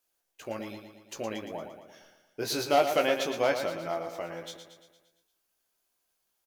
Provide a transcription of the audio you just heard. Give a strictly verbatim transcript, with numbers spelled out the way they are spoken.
twenty twenty-one. This is not financial advice. I'm not a financial